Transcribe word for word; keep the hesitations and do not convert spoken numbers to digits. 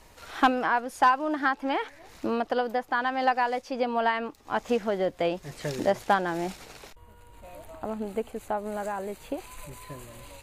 हम अब साबुन हाथ में मतलब दस्ताना में लगा ले छी जे मुलायम अथी हो जते दस्ताना में। अब हम देखिए साबुन लगा ले छी।